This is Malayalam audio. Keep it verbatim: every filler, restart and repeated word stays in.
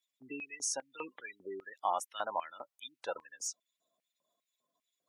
ഇന്ത്യയിലെ സെൻട്രൽ റെയിൽവേയുടെ ആസ്ഥാനമാണ് ഈ ടെർമിനസ്.